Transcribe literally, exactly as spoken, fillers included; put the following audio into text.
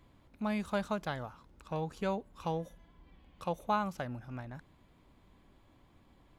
ไม่ค่อยเข้าใจว่ะเขาเคี้ยวเขาเขาขว้างใส่มึงทำไมนะ